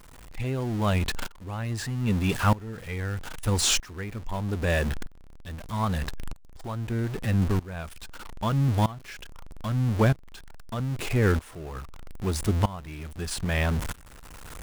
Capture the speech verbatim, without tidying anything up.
Pale light, rising in the outer air, fell straight upon the bed, and on it, plundered and bereft, unwatched, unwept, uncared for, was the body of this man.